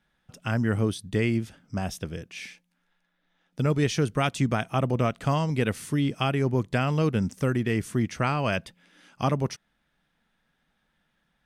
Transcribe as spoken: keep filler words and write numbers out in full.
I'm your host, Dave Mastovich. The No B S Show is brought to you by Audible dot com. Get a free audiobook download and thirty-day free trial at Audible.